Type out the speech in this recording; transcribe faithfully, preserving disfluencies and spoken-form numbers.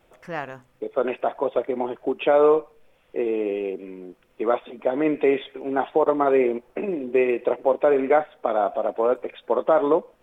Claro. Que son estas cosas que hemos escuchado, eh, que básicamente es una forma de, de transportar el gas para, para poder exportarlo.